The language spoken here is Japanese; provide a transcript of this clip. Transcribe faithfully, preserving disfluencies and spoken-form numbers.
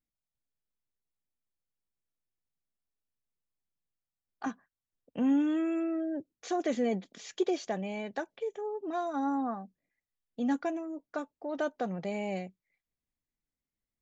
あ、うーん、そうですね。好きでしたね。だけど、まあ、田舎の学校だったので、